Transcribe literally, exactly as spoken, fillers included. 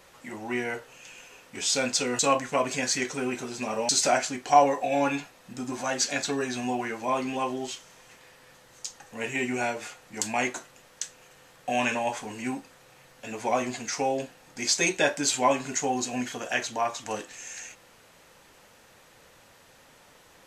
your rear, your center. Sub, you probably can't see it clearly because it's not on. This is to actually power on the device and to raise and lower your volume levels. Right here you have your mic on and off or mute, and the volume control. They state that this volume control is only for the Xbox, but